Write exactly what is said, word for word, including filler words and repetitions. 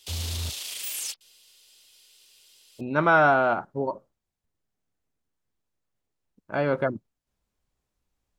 انما هو. ايوه كمل.